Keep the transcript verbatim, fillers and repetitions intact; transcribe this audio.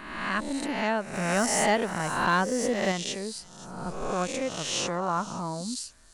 to have a set of my father's adventures, a portrait of Sherlock Holmes,